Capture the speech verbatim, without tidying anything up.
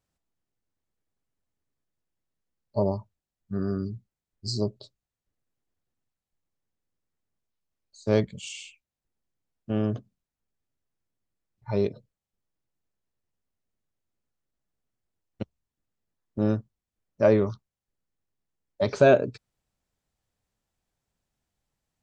اه. امم بالظبط. فاكر. امم حقيقة. امم ايوه. يعني كفايه.